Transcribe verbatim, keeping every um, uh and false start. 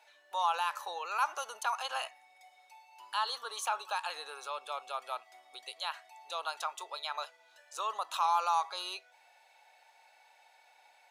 Bỏ lạc khổ lắm, tôi đứng trong ấy lại. Alice vừa đi sau đi cả. À, John, John, John, John. Bình tĩnh nha. John đang trong trụ anh em ơi. John mà thò lò cái